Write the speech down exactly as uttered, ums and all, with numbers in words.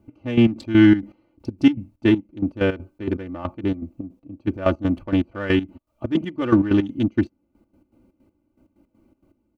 keen to to dig deep into B two B marketing in, in two thousand twenty-three. I think you've got a really interesting